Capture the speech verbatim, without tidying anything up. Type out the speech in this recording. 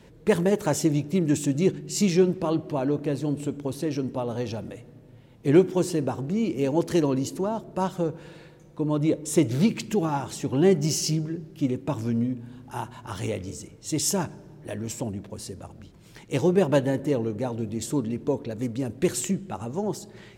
Permettre à ces victimes de se dire « si je ne parle pas à l'occasion de ce procès, je ne parlerai jamais ». Et le procès Barbie est entré dans l'histoire par, euh, comment dire, cette victoire sur l'indicible qu'il est parvenu à, à réaliser. C'est ça la leçon du procès Barbie. Et Robert Badinter, le garde des Sceaux de l'époque, l'avait bien perçu par avance,